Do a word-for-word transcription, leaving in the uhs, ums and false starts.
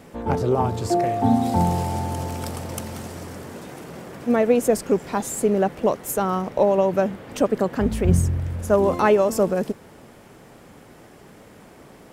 at a larger scale. My research group has similar plots uh, all over tropical countries, so I also work